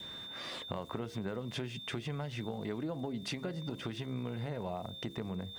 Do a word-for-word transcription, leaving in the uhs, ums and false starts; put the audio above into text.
어, 그렇습니다. 여러분 조시, 조심하시고 예, 우리가 뭐 지금까지도 조심을 해왔기 때문에